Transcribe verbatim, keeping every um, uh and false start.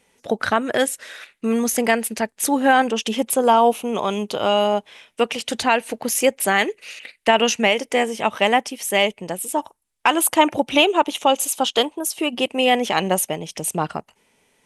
Programm ist. Man muss den ganzen Tag zuhören, durch die Hitze laufen und äh, wirklich total fokussiert sein. Dadurch meldet der sich auch relativ selten. Das ist auch alles kein Problem, habe ich vollstes Verständnis für, geht mir ja nicht anders, wenn ich das mache.